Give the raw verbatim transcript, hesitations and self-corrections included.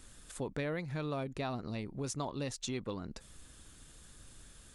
for bearing her load gallantly was not less jubilant.